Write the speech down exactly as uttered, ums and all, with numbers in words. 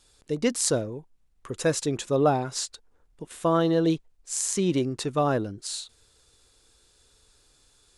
They did so, protesting to the last, but finally ceding to violence.